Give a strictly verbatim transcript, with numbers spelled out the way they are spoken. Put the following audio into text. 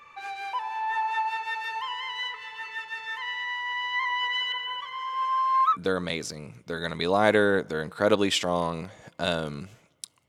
They're amazing. They're going to be lighter. They're incredibly strong. Um,